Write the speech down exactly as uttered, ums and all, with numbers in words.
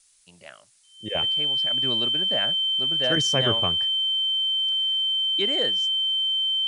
down. Yeah. The cables, I'm gonna do a little bit of that. A little bit of that. It's very cyberpunk. Now, it is.